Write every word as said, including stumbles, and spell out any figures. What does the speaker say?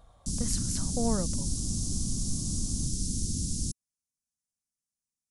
This was horrible.